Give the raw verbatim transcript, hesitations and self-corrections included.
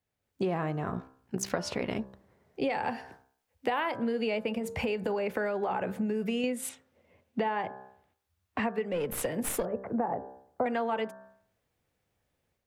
Yeah, I know. It's frustrating. Yeah. That movie, I think, has paved the way for a lot of movies that have been made since, like that, or in a lot of